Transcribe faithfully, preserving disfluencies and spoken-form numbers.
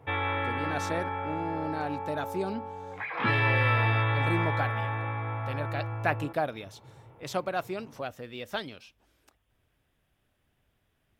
que viene a ser una alteración del ritmo cardíaco, tener taquicardias. Esa operación fue hace diez años.